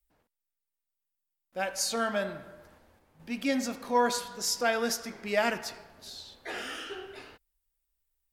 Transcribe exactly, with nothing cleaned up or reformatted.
That sermon begins, of course, with the stylistic Beatitudes.